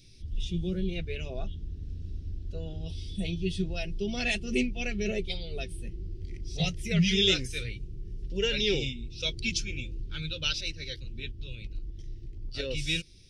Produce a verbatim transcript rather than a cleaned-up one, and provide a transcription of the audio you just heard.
শুভরে নিয়ে বের হওয়া। তো থ্যাংক ইউ শুভ। এন্ড তোমার এতদিন পরে বের হয় কেমন লাগছে? What's your feelings? ভাই পুরো নিউ, সবকিছুই নিউ। আমি তো বাসায় থাকি এখন, বের তো হই না। কি বের